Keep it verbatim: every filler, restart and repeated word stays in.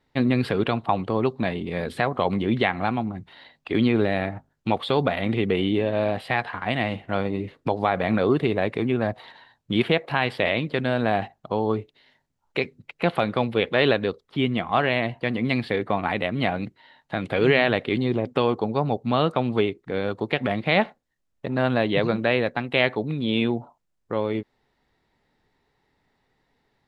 nhân nhân sự trong phòng tôi lúc này ờ, xáo trộn dữ dằn lắm ông ạ. Kiểu như là một số bạn thì bị ờ, sa thải này, rồi một vài bạn nữ thì lại kiểu như là nghỉ phép thai sản, cho nên là ôi, cái cái phần công việc đấy là được chia nhỏ ra cho những nhân sự còn lại đảm nhận. Thành thử ra là kiểu như là tôi cũng có một mớ công việc ờ, của các bạn khác, cho nên là dạo gần đây là tăng ca cũng nhiều rồi.